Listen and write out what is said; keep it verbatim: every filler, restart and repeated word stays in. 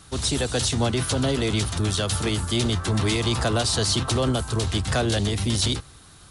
Otsiraka tsy mandefanay ilay rivo-doza Freddy ny tombo ery ka lasa cyclone tropicale nefa izy